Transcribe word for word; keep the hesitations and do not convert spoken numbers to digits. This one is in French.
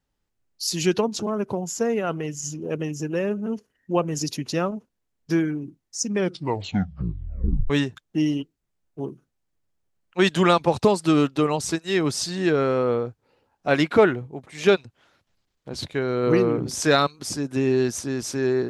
Si je donne souvent le conseil à mes, à mes élèves ou à mes étudiants de s'y mettre Oui, et oui, oui, d'où l'importance de, de l'enseigner aussi euh, à l'école, aux plus jeunes. Parce oui, que oui, c'est un, c'est des, c'est, c'est,